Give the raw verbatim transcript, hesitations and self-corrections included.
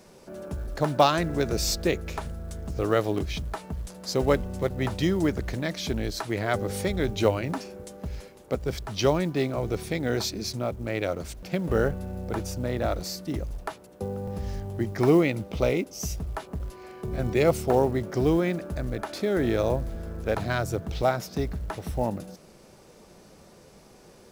combined with a stick, the revolution. So what, what we do with the connection is we have a finger joint, but the jointing of the fingers is not made out of timber, but it's made out of steel. We glue in plates, and therefore we glue in a material that has a plastic performance.